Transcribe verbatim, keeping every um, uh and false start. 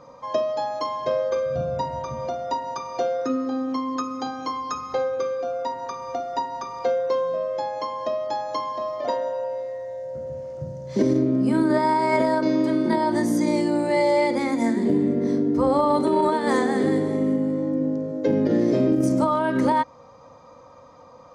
You light up another cigarette and I pour the wine. It's four o'clock.